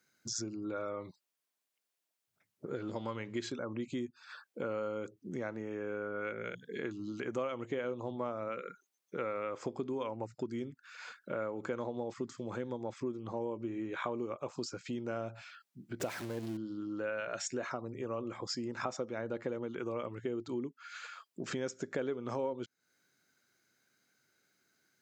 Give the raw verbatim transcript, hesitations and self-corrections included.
اللي هم من الجيش الامريكي. يعني الاداره الامريكيه قالوا ان هم فقدوا او مفقودين، وكانوا هم المفروض في مهمه المفروض ان هو بيحاولوا يوقفوا سفينه بتحمل اسلحه من ايران للحوثيين، حسب يعني ده كلام الاداره الامريكيه بتقوله. وفي ناس تتكلم ان هو مش